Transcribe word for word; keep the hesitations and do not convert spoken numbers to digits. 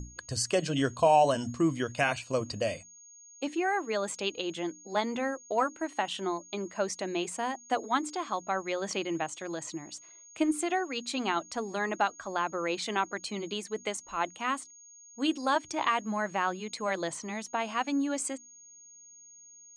to schedule your call and prove your cash flow today. If you're a real estate agent, lender, or professional in Costa Mesa that wants to help our real estate investor listeners, consider reaching out to learn about collaboration opportunities with this podcast. We'd love to add more value to our listeners by having you assist.